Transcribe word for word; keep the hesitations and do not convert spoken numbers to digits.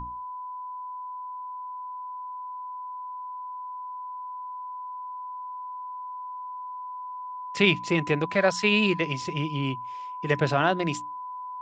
Sí, sí, entiendo que era así y le, y, y- y- y le empezaron a administrar